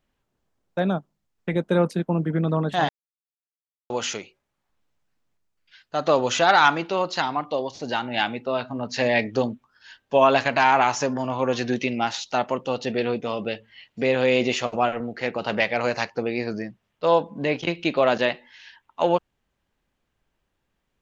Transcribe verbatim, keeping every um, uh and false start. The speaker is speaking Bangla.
তাই না? সেক্ষেত্রে হচ্ছে কোনো বিভিন্ন ধরনের হ্যাঁ, সমস্যা। অবশ্যই। তা তো অবশ্যই। আর আমি তো হচ্ছে আমার তো অবস্থা জানোই, আমি তো এখন হচ্ছে একদম পড়ালেখাটা আর আছে মনে করো যে দুই তিন মাস, তারপর তো হচ্ছে বের হইতে হবে। বের হয়ে এই যে সবার মুখের কথা, বেকার হয়ে থাকতে হবে কিছুদিন। তো দেখি কি করা যায়।